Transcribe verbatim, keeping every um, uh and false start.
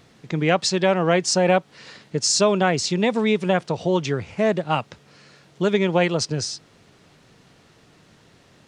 It can be upside down or right side up. It's so nice. You never even have to hold your head up. Living in weightlessness.